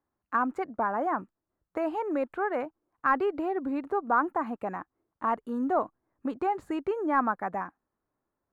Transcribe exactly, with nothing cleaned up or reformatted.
ᱟᱢ ᱪᱮᱫ ᱵᱟᱲᱟᱭᱟᱢ, ᱛᱮᱦᱮᱧ ᱢᱮᱴᱨᱳ ᱨᱮ ᱟᱹᱰᱤ ᱰᱷᱮᱨ ᱵᱷᱤᱲ ᱫᱚ ᱵᱟᱝ ᱛᱟᱦᱮᱸ ᱠᱟᱱᱟ ᱟᱨ ᱤᱧ ᱫᱚ ᱢᱤᱫᱴᱟᱝ ᱥᱤᱴᱤᱧ ᱧᱟᱢ ᱟᱠᱟᱫᱟ ᱾